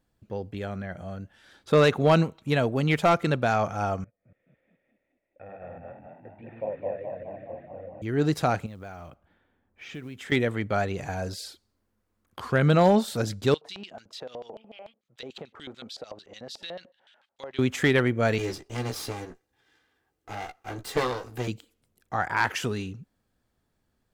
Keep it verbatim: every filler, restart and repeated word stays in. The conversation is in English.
people be on their own. So like one, you know, when you're talking about um, uh, the default, you're really talking about, should we treat everybody as criminals, as guilty until they can prove themselves innocent? Or do we treat everybody as innocent uh, until they are actually